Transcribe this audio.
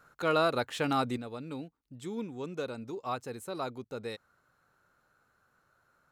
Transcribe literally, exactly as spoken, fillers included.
ಮಕ್ಕಳ ರಕ್ಷಣಾ ದಿನವನ್ನು ಜೂನ್ ಒಂದರಂದು ಆಚರಿಸಲಾಗುತ್ತದೆ.